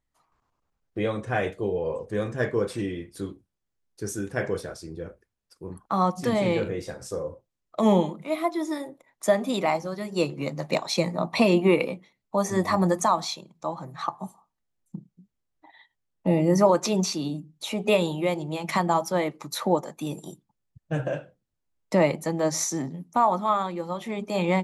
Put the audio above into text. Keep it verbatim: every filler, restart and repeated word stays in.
不用太过不用太过去注，就是太过小心就，我哦，进去就可以对，享受。嗯，因为它就是整体来说，就是演员的表现，然后配乐或是他们的嗯，造型都很好。对，这是我近期去电影院里面看到最不错的电影。对，真的是，不然我通常有时候去电影院